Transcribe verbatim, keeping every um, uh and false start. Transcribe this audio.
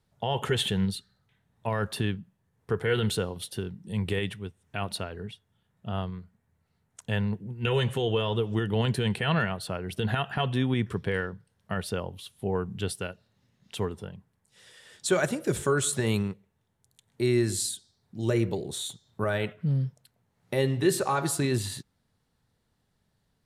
all Christians are to prepare themselves to engage with outsiders, um, and knowing full well that we're going to encounter outsiders, then how, how do we prepare ourselves for just that sort of thing? So I think the first thing is labels, right? Mm. And this obviously is